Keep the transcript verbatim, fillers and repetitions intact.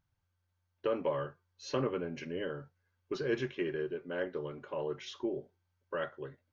Dunbar, son of an engineer, was educated at Magdalen College School, Brackley.